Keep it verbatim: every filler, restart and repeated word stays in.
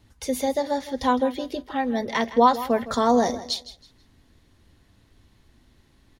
to set up a photography department at Watford College.